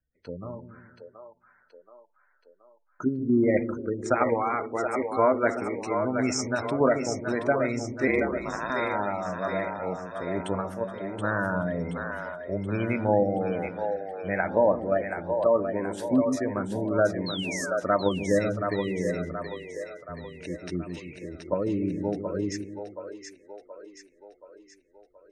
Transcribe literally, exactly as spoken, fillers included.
no? Quindi ecco, pensavo a qualche cosa che, che non mi snatura completamente, ma vabbè, ho avuto una fortuna e un minimo me la godo, eh, mi tolgo lo sfizio, ma nulla di stravolgente che, che, che, che poi, poi